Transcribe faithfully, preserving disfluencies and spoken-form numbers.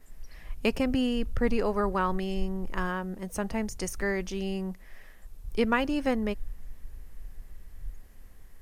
It can be pretty overwhelming um, and sometimes discouraging. It might even make